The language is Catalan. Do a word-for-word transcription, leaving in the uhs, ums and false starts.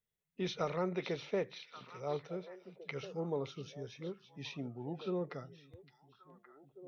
És arran d'aquests fets, entre d'altres, que es formen les associacions i s'involucra en el cas.